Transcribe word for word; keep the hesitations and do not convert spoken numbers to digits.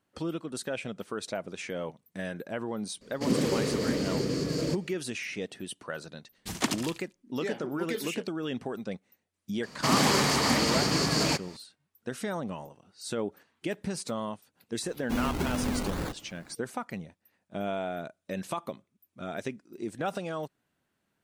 political discussion at the first half of the show, and everyone's everyone's divisive right now. Who gives a shit who's president? Look at look yeah, at the really look at the really important thing. Your Congress elected officials, they're failing all of us. So get pissed off. They're sitting there not passing stimulus checks. They're fucking you, uh, and fuck them. Uh, I think if nothing else.